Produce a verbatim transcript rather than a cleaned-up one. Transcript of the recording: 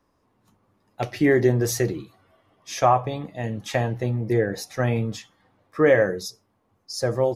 appeared in the city, shopping and chanting their strange prayers several